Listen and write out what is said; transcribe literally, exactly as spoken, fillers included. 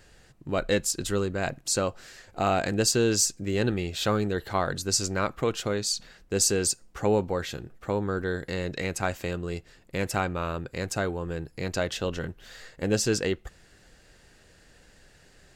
but it's it's really bad. So, uh, and this is the enemy showing their cards. This is not pro-choice. This is pro-abortion, pro-murder, and anti-family, anti-mom, anti-woman, anti-children. And this is a